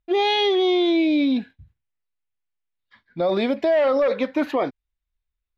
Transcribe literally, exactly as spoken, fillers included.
Yay! Now leave it there. Look, get this one.